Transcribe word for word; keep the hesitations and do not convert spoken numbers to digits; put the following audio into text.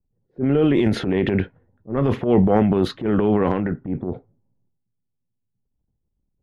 Similarly insulated, another four bombers killed over a hundred people.